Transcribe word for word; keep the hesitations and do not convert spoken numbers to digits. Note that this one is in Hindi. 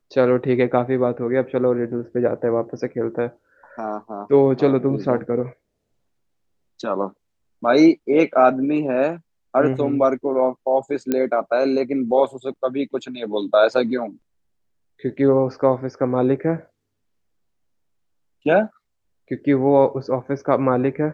चलो ठीक है, काफी बात हो गई, अब चलो रिडल्स पे जाते हैं, वापस से खेलते हैं। हाँ हाँ तो हाँ चलो तुम ठीक है। स्टार्ट करो। चलो भाई, एक आदमी है, हर हम्म हम्म। सोमवार को ऑफिस लेट आता है, लेकिन बॉस उसे कभी कुछ नहीं बोलता, ऐसा क्यों? क्योंकि वो उसका ऑफिस का मालिक है। क्या? क्योंकि वो उस ऑफिस का मालिक है।